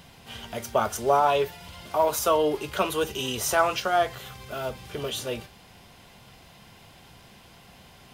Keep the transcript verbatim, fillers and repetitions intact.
Xbox Live. Also, it comes with a soundtrack, uh, pretty much like